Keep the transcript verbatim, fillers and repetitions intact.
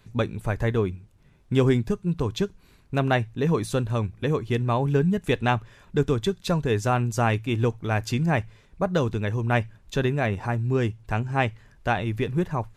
bệnh phải thay đổi nhiều hình thức tổ chức. Năm nay, lễ hội Xuân Hồng, lễ hội hiến máu lớn nhất Việt Nam, được tổ chức trong thời gian dài kỷ lục là chín ngày, bắt đầu từ ngày hôm nay cho đến ngày hai mươi tháng hai tại Viện Huyết học